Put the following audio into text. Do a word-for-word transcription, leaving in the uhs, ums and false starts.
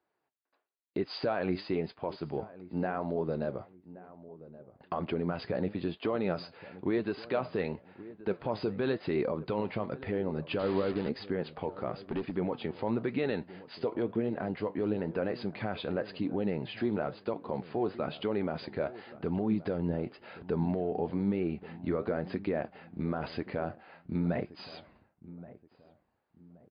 It certainly seems possible now more than ever. I'm Johnny Massacre, and if you're just joining us, we are discussing the possibility of Donald Trump appearing on the Joe Rogan Experience podcast. But if you've been watching from the beginning, stop your grinning and drop your linen. Donate some cash and let's keep winning. Streamlabs.com forward slash Johnny Massacre. The more you donate, the more of me you are going to get. Massacre mates. Mates.